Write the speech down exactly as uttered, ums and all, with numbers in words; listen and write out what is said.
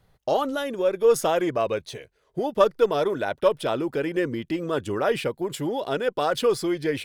Online વર્ગો સારી બાબત છે. હું ફક્ત મારું લેપટોપ ચાલુ કરીને મીટિંગમાં જોડાઈ શકું છું અને પાછો સૂઈ જઈ શકું છું.